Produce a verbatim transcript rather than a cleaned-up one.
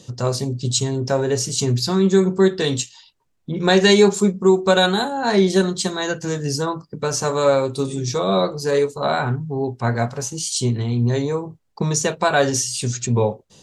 tal, sempre que tinha, eu tava ali assistindo, principalmente jogo importante. E- Mas aí eu fui pro Paraná, aí já não tinha mais a televisão, porque passava todos os jogos, aí eu falei, ah, não vou pagar para assistir, né? E aí eu comecei a parar de assistir futebol.